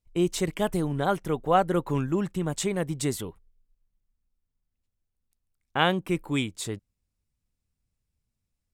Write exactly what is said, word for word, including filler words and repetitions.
e cercate un altro quadro con l'ultima cena di Gesù. Anche qui c'è